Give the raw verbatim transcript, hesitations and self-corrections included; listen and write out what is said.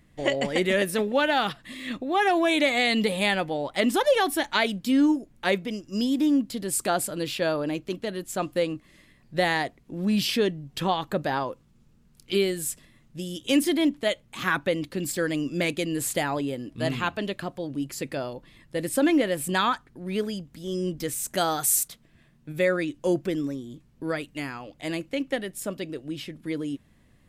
It is what a what a way to end Hannibal. And something else that I do I've been meaning to discuss on the show, and I think that it's something that we should talk about, is the incident that happened concerning Megan Thee Stallion that mm. happened a couple weeks ago. That is something that is not really being discussed very openly right now. And I think that it's something that we should really